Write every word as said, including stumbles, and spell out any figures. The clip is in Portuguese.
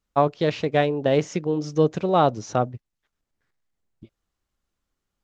que ia chegar em dez segundos do outro lado, sabe?